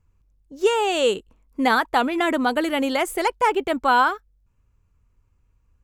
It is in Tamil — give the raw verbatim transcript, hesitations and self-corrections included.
யே! நான் தமிழ்நாடு மகளிர் அணில செலக்ட் ஆகிட்டேன்ப்பா!